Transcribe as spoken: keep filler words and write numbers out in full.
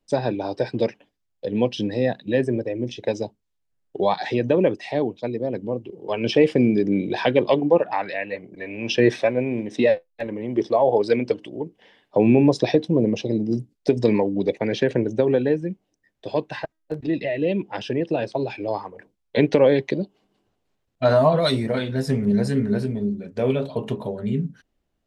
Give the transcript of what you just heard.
نفسها اللي هتحضر الماتش ان هي لازم ما تعملش كذا. وهي الدولة بتحاول، خلي بالك برضو. وانا شايف ان الحاجة الاكبر على الاعلام، لان انا شايف فعلا ان في اعلاميين بيطلعوا، هو زي ما انت بتقول، هو من مصلحتهم ان المشاكل دي تفضل موجودة. فانا شايف ان الدولة لازم تحط حد للاعلام عشان يطلع يصلح اللي هو عمله. انت رأيك كده؟ انا اه رايي رايي لازم لازم لازم الدوله تحط قوانين